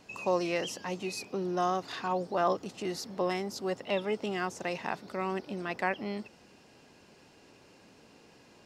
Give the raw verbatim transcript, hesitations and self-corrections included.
Coleus. I just love how well it just blends with everything else that I have grown in my garden.